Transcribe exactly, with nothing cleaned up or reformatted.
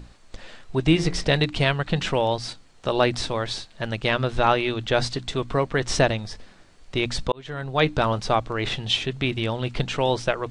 With these extended camera controls, the light source, and the gamma value adjusted to appropriate settings, the exposure and white balance operations should be the only controls that require